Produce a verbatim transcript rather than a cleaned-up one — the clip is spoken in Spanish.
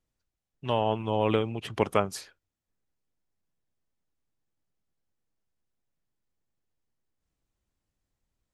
No, no le doy mucha importancia.